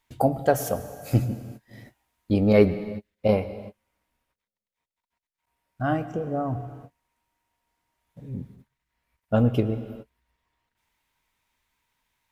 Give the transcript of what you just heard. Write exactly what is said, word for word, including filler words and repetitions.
computação. E minha é, ai que legal. Ano que vem.